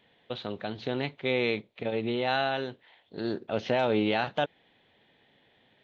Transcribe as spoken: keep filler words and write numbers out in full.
Pues son canciones que, que hoy día, l- o sea, hoy día hasta